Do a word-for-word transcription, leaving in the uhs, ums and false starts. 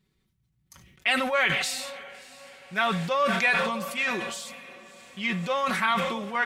And works. Now don't get confused. You don't have to work